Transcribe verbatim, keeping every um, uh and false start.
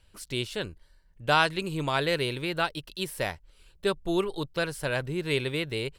station Darjeeling Himalayan railway दा इक हिस्सा ऐ ते पूर्व-उत्तर सरहद्दी रेलवे दे